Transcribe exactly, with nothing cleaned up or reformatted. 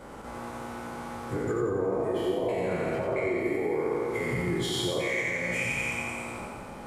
The girl is walking on a parquet floor in his slush.